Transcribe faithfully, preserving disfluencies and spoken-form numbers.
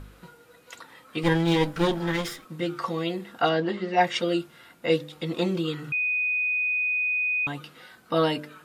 You're gonna need a good, nice, big coin. Uh, this is actually a, an Indian, like, but like.